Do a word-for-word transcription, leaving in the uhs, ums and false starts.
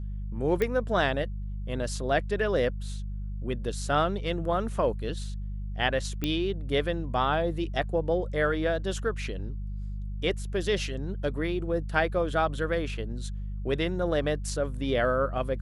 moving the planet in a selected ellipse with the Sun in one focus at a speed given by the equable area description, its position agreed with Tycho's observations within the limits of the error of